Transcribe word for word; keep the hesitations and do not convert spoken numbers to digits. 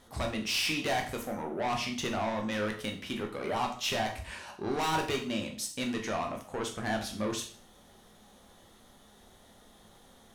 Clement Shedak, the former Washington All-American, Peter Goyovchek. A lot of big names in the draw, and of course, perhaps most